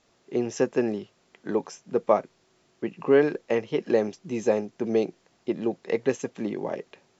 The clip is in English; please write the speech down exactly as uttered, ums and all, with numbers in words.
it certainly looks the part, with grille and headlamps designed to make it look aggressively wide.